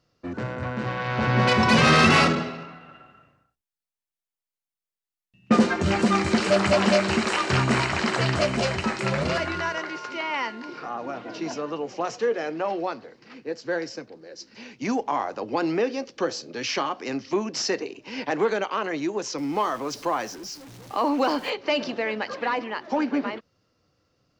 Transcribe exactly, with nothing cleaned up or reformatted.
I do not understand. Ah, uh, well, she's a little flustered, and no wonder. It's very simple, miss. You are the one millionth person to shop in Food City, and we're going to honor you with some marvelous prizes. Oh, well, thank you very much, but I do not... Oh, wait, wait, wait.